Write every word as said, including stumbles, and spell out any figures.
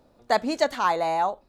แต่พี่จะถ่ายแล้ว